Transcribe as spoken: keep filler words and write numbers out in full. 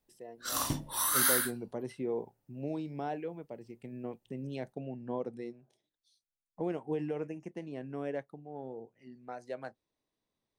este año el pabellón me pareció muy malo, me parecía que no tenía como un orden, o bueno, o el orden que tenía no era como el más llamativo.